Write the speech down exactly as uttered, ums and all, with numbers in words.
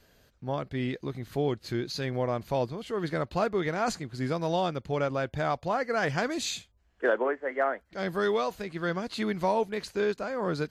might be looking forward to seeing what unfolds. I'm not sure if he's going to play, but we can ask him because he's on the line, the Port Adelaide Power Play. G'day, Hamish. G'day, boys. How you going? Going very well, thank you very much. You involved next Thursday, or is it